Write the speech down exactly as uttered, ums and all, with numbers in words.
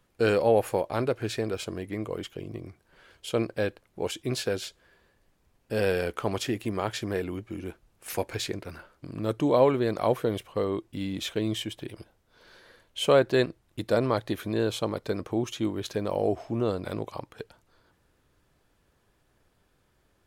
øh, over for andre patienter, som ikke indgår i screeningen. Sådan at vores indsats øh, kommer til at give maksimal udbytte for patienterne. Når du afleverer en afføringsprøve i screeningssystemet, så er den i Danmark defineret som, at den er positiv, hvis den er over hundrede nanogram per.